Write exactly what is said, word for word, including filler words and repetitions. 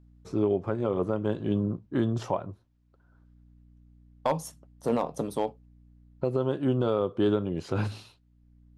是我朋友有在那边晕晕船。哦，真的哦，怎么说？他这边晕了别的女生。